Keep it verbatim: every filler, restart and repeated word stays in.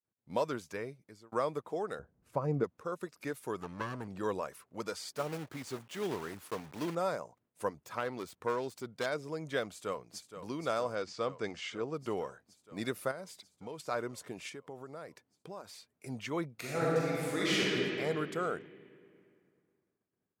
Mother's Day is around the corner. Find the perfect gift for the mom in your life with a stunning piece of jewelry from Blue Nile. From timeless pearls to dazzling gemstones, Blue Nile has something she'll adore. Need it fast? Most items can ship overnight. Plus, enjoy guaranteed free shipping and return.